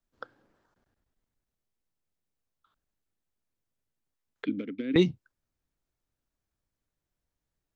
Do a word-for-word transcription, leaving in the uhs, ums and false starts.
البربري.